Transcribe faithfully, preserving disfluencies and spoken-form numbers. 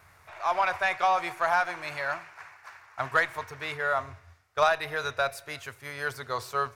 I want to thank all of you for having me here. I'm grateful to be here. I'm glad to hear that that speech a few years ago served